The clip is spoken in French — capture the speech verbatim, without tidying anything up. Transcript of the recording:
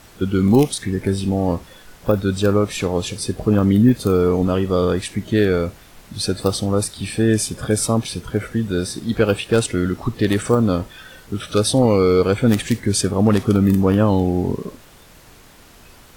de, de mots, parce qu'il y a quasiment pas de dialogue sur sur ces premières minutes. Euh, on arrive à expliquer euh, de cette façon-là ce qu'il fait. C'est très simple, c'est très fluide, c'est hyper efficace. Le, le coup de téléphone, euh, de toute façon, euh, Refn explique que c'est vraiment l'économie de moyens au